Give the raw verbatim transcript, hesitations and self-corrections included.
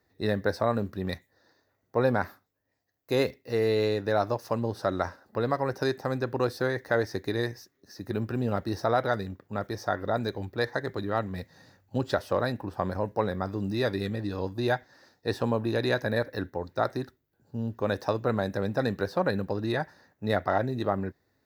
y la impresora no imprime. Problema, que eh, de las dos formas de usarla. El problema con esta directamente por U S B es que a veces quieres, si quiero imprimir una pieza larga, una pieza grande, compleja, que puede llevarme muchas horas, incluso a lo mejor por más de un día, día y medio, dos días, eso me obligaría a tener el portátil conectado permanentemente a la impresora y no podría ni apagar ni llevarme.